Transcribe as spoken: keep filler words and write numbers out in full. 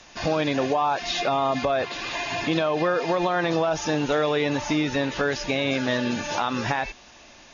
disappointing to watch, um, but you know we're we're learning lessons early in the season, first game, and I'm happy.